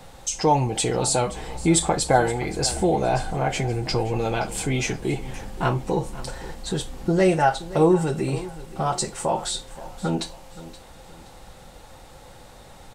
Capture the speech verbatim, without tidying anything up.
strong material, so use quite sparingly. There's four there. I'm actually going to draw one of them out. Three should be ample. So just lay that over the Arctic fox, and